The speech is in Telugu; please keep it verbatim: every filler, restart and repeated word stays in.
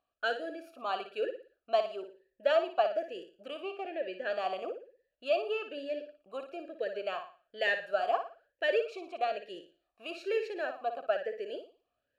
అగోనిస్ట్ మాలిక్యూల్ మరియు దాని పద్ధతి ధృవీకరణ విధానాలను ఎన్ ఏ బి ఎల్ గుర్తింపు పొందిన ల్యాబ్ ద్వారా పరీక్షించడానికి విశ్లేషణాత్మక పద్ధతిని